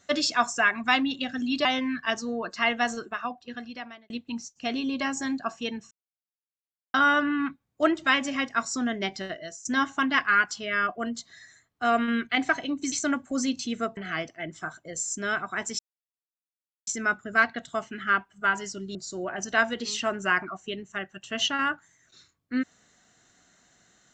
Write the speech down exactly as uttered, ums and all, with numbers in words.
würde ich auch sagen, weil mir ihre Lieder, also teilweise überhaupt ihre Lieder meine Lieblings-Kelly-Lieder sind, auf jeden Fall. Ähm, und weil sie halt auch so eine nette ist, ne, von der Art her und ähm, einfach irgendwie so eine positive halt einfach ist, ne, auch als ich sie mal privat getroffen habe, war sie so lieb so. Also da würde ich schon sagen, auf jeden Fall Patricia.